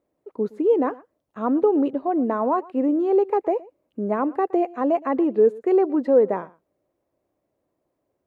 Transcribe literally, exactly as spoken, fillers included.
ᱠᱩᱥᱤᱭᱮᱱᱟ ᱟᱢ ᱫᱚ ᱢᱤᱫ ᱦᱚᱲ ᱱᱟᱣᱟ ᱠᱤᱨᱤᱧᱤᱭᱟᱹ ᱞᱮᱠᱟᱛᱮ ᱧᱟᱢ ᱠᱟᱛᱮ ᱟᱞᱮ ᱟᱹᱰᱤ ᱨᱟᱹᱥᱠᱟᱹ ᱞᱮ ᱵᱩᱡᱷᱟᱹᱣ ᱮᱫᱟ ᱾